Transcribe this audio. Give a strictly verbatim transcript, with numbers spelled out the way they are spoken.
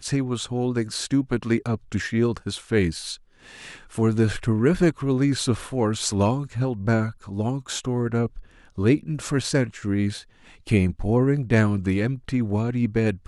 he was holding stupidly up to shield his face. For this terrific release of force long held back, long stored up, latent for centuries, came pouring down the empty wadi bed